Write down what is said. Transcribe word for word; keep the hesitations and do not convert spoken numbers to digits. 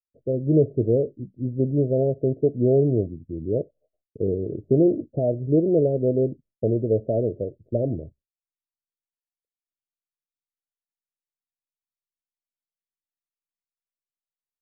İşte bir noktada izlediğin zaman seni çok yormuyor gibi geliyor. Ee, senin tercihlerin neler, böyle komedi vesaire mesela falan mı?